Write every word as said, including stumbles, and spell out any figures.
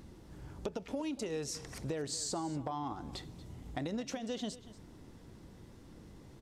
But the point is, there's some bond. And in the transition